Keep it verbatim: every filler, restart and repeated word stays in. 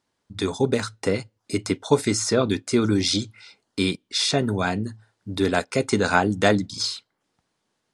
de Robertet était professeur de théologie et chanoine de la cathédrale d'Albi.